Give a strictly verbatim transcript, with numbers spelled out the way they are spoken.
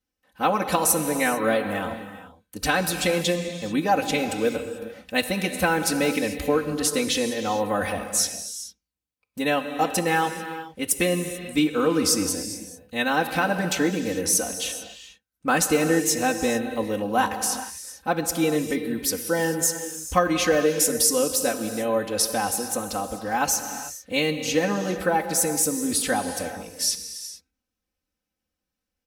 I want to call something out right now. The times are changing, and we got to change with them. And I think it's time to make an important distinction in all of our heads. You know, up to now, it's been the early season, and I've kind of been treating it as such. My standards have been a little lax. I've been skiing in big groups of friends, party shredding some slopes that we know are just facets on top of grass, and generally practicing some loose travel techniques.